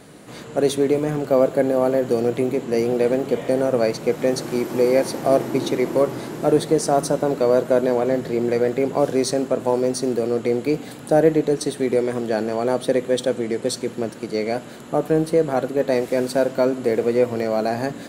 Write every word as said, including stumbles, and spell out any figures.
और इस वीडियो में हम कवर करने वाले हैं दोनों टीम के प्लेइंग इलेवन, कैप्टन और वाइस कैप्टन, की प्लेयर्स और पिच रिपोर्ट। और उसके साथ साथ हम कवर करने वाले हैं ड्रीम इलेवन टीम और रीसेंट परफॉर्मेंस इन दोनों टीम की। सारे डिटेल्स इस वीडियो में हम जानने वाले हैं। आपसे रिक्वेस्ट आप वीडियो को स्किप मत कीजिएगा। और फ्रेंड्स, ये भारत के टाइम के अनुसार कल डेढ़ बजे होने वाला है।